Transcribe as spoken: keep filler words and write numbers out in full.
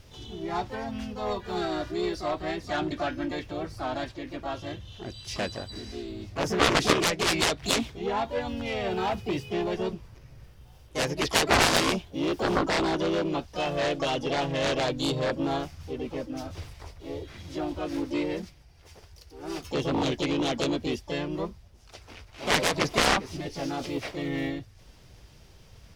यहाँ पे हम लोग अपनी शॉप है श्याम डिपार्टमेंटल स्टोर सारा स्टेट के पास है। अच्छा अच्छा, वैसे स्पेशल है कि आपकी यहाँ पे हम ये अनाज पीसते हैं भाई साहब। कैसे किस टाइप का है? ये तो मक्का अनाज है, मक्का है, बाजरा है, रागी है, अपना ये देखिए अपना ये जौ का बूटी है, ये सब मल्टीग्रेन आटे में पीसते हैं हम लोग। क्या क्या पीसते हैं आप? इसमें चना पीसते हैं,